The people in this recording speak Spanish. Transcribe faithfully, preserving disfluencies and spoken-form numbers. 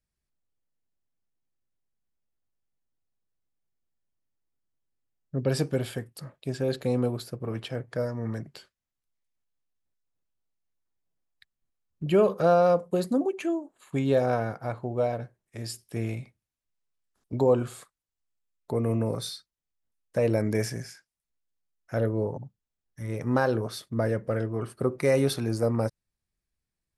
Me parece perfecto. Ya sabes que a mí me gusta aprovechar cada momento. Yo, ah, pues no mucho, fui a, a jugar este golf con unos tailandeses, algo eh, malos, vaya, para el golf. Creo que a ellos se les da más.